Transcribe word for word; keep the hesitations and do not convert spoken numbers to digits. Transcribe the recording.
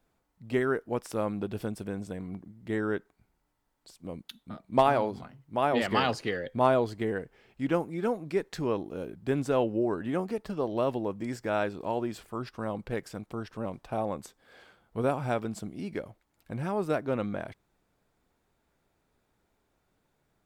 Garrett, what's um the defensive end's name? Garrett uh, Miles oh Miles yeah Garrett. Myles Garrett Myles Garrett. You don't you don't get to a uh, Denzel Ward. You don't get to the level of these guys with all these first round picks and first round talents without having some ego. And how is that going to mesh?